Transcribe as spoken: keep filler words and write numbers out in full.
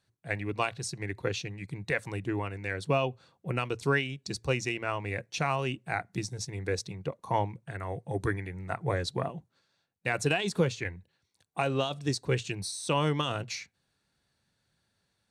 and you would like to submit a question, you can definitely do one in there as well. Or number three, just please email me at charlie at business and investing dot com and I'll, I'll bring it in that way as well. Now, today's question, I loved this question so much.